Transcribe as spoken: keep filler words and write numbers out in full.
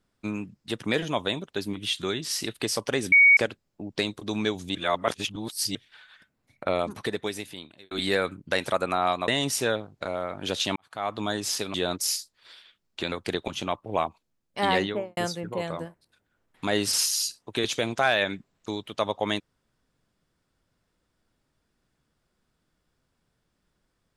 em dia primeiro de novembro de dois mil e vinte e dois, e eu fiquei só três meses, que era o tempo do meu vídeo, abaixo das duas, e, ah, porque depois, enfim, eu ia dar entrada na, na audiência, ah, já tinha marcado, mas eu não ia antes, que eu não queria continuar por lá. E Ah, aí eu entendo, decidi voltar. entendo. Mas o que eu ia te perguntar é, tu, tu tava comentando